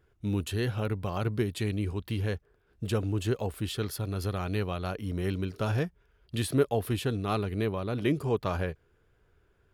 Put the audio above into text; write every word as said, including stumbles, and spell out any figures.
مجھے ہر بار بے چینی ہوتی ہے جب مجھے آفیشل سا نظر آنے والا ای میل ملتا ہے جس میں آفیشل نہ لگنے والا لنک ہوتا ہے۔